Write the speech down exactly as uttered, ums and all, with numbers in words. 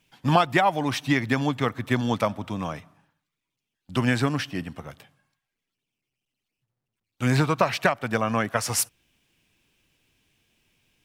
Numai diavolul știe de multe ori cât de mult am putut noi. Dumnezeu nu știe, din păcate. Dumnezeu tot așteaptă de la noi ca să